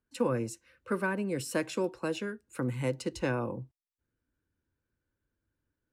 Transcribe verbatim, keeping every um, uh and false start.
Toys, providing your sexual pleasure from head to toe.